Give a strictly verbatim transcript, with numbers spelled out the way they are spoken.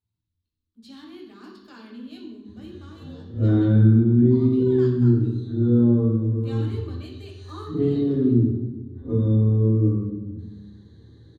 જ્યારે રાજકારણીએ મુંબઈમાં એક હત્યાનો કોબી વળાંક આપ્યો ત્યારે મને તે અપ્રિય લાગ્યું.